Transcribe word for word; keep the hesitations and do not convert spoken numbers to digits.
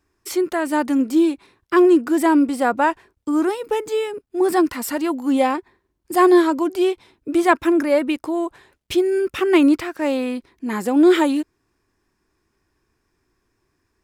सिन्ता जादों दि आंनि गोजाम बिजाबआ ओरैबादि मोजां थासारियाव गैया, जानो हागौ दि बिजाब फानग्राया बेखौ फिन फान्नायनि थाखाय नाजावनो हायो।